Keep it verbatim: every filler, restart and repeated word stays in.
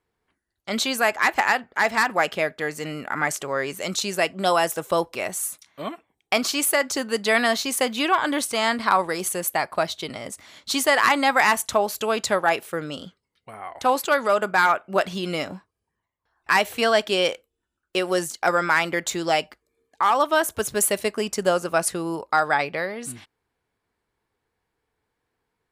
And she's like, I've had I've had white characters in my stories. And she's like, no, as the focus. Huh? And she said to the journalist, she said, you don't understand how racist that question is. She said, I never asked Tolstoy to write for me. Wow. Tolstoy wrote about what he knew. I feel like it it was a reminder to like all of us, but specifically to those of us who are writers. Mm.